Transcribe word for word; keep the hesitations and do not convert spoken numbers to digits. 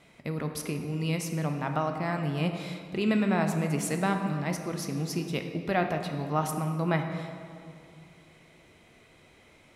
Európskej únie smerom na Balkán je: príjmeme vás medzi seba, no najskôr si musíte upratať vo vlastnom dome.